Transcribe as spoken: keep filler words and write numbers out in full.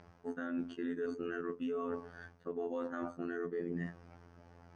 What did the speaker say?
گفتن کلید خونه رو بیار تا بابات هم خونه رو ببینه.